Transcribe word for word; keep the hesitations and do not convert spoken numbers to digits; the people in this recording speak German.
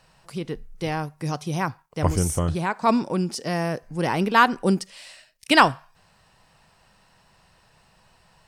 okay, der, der gehört hierher. Der Auf muss hierher kommen und äh, wurde eingeladen. Und genau.